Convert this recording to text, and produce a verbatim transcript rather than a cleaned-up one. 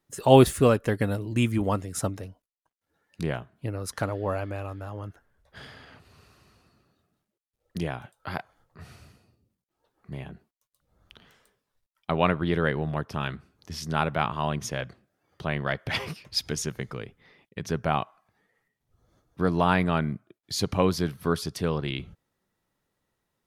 always feel like they're going to leave you wanting something. Yeah. You know, it's kind of where I'm at on that one. Yeah. I, man. I want to reiterate one more time. This is not about Hollingshead playing right back specifically. It's about relying on supposed versatility